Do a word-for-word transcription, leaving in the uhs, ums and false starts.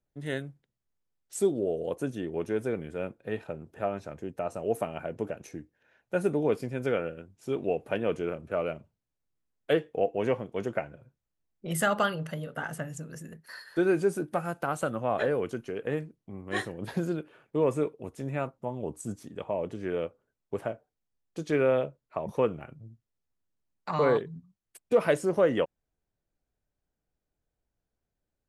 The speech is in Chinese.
今天是我自己，我觉得这个女生哎很漂亮，想去搭讪，我反而还不敢去。但是如果今天这个人是我朋友觉得很漂亮，哎，我我就很我就敢了。你是要帮你朋友搭讪是不是？对对，就是帮他搭讪的话，哎，我就觉得哎嗯没什么。但是如果是我今天要帮我自己的话，我就觉得不太，就觉得好困难，哦，会就还是会有。